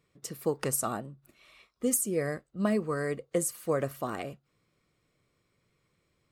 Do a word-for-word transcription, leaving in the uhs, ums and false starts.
to focus on. This year, my word is fortify.